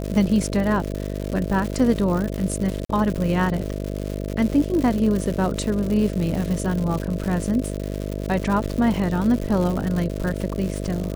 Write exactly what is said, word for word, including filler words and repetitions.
Then he stood up, went back to the door, and sniffed audibly at it. And thinking that he was about to relieve me of his unwelcome presence, I dropped my head on the pillow and lay perfectly still.